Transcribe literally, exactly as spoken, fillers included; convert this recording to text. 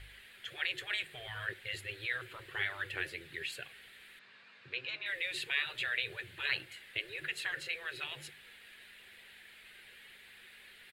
twenty twenty-four is the year for prioritizing yourself. Begin your new smile journey with Byte, and you could start seeing results